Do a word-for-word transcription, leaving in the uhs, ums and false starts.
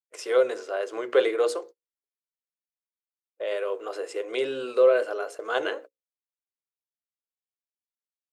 acciones, o sea, es muy peligroso. Pero, no sé, cien mil dólares a la semana.